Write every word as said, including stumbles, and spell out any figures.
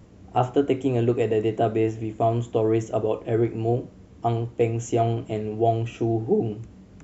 after taking a look at the database we found stories about Eric Moo Ang Peng Siong and Wong Shu Hoong